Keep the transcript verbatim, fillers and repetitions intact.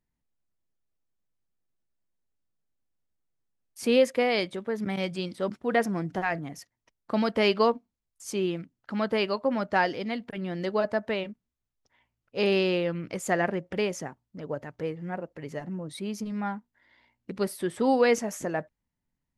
Sí, es que de hecho, pues Medellín son puras montañas. Como te digo, sí, como te digo, como tal, en el Peñón de Guatapé em, está la represa de Guatapé, es una represa hermosísima. Y pues tú subes hasta la